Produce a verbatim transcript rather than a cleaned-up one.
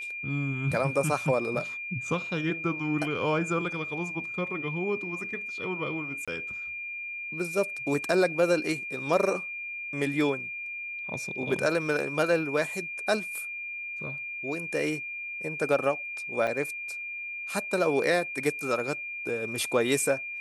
مم. الكلام ده صح ولا لا؟ صح جدا. وال- اه عايز اقول لك انا خلاص بتخرج اهوت وما ذاكرتش اول باول من ساعتها. بالظبط. ويتقال لك بدل ايه المرة مليون، حصل اه. وبتقال الم- بدل الواحد ألف. صح. وانت ايه، انت جربت وعرفت. حتى لو وقعت جبت درجات آه، مش كويسة،